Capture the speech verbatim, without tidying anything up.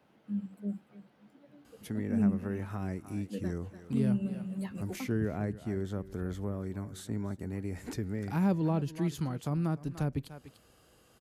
to me to have a very high E Q. Yeah. I'm sure your I Q is up there as well. You don't seem like an idiot to me. I have a lot of street smarts. I'm not the type of